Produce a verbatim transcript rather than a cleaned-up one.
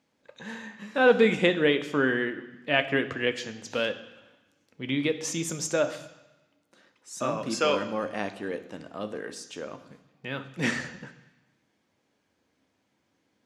Not a big hit rate for accurate predictions, but we do get to see some stuff. Some oh, people so, are more accurate than others, Joe. Yeah.